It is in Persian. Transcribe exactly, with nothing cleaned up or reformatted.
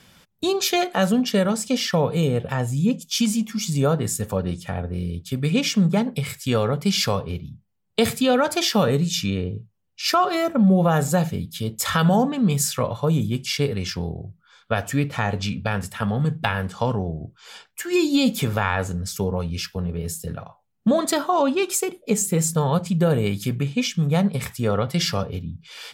این شعر از اون شعراست که شاعر از یک چیزی توش زیاد استفاده کرده که بهش میگن اختیارات شاعری. اختیارات شاعری چیه؟ شاعر موظفه که تمام مصرع‌های یک شعرشو و توی ترجیع بند تمام بندها رو توی یک وزن سرایش کنه به اصطلاح. منتها یک سری استثناءاتی داره که بهش میگن اختیارات شاعری.